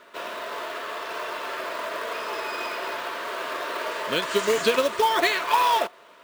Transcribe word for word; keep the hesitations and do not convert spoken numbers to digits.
Lindstrom moves into the forehand. Oh!